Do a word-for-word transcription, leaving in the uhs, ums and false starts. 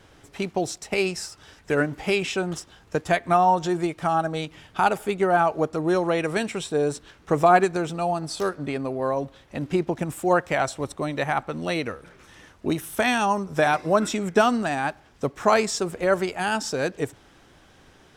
People's tastes, their impatience, the technology, the economy, how to figure out what the real rate of interest is, provided there's no uncertainty in the world and people can forecast what's going to happen later. We found that once you've done that, the price of every asset, if